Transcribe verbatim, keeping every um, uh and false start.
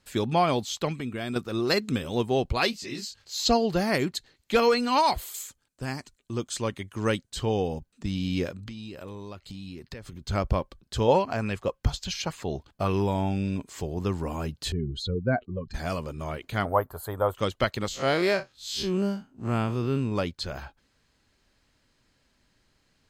Filled my old stomping ground at the lead mill, of all places. Sold out, going off. That looks like a great tour. The Be Lucky Def Guitar Pop tour, and they've got Buster Shuffle along for the ride too. So that looked hell of a night. Can't wait to see those guys back in Australia sooner rather than later.